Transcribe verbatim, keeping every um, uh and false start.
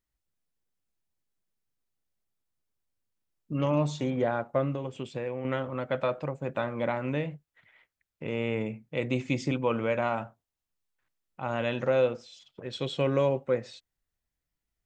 No, sí, ya cuando sucede una, una catástrofe tan grande, eh, es difícil volver a, a dar el ruedo. Eso solo, pues,